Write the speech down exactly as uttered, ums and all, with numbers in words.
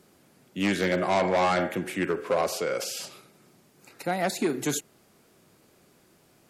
using an online computer process. Can I ask you, just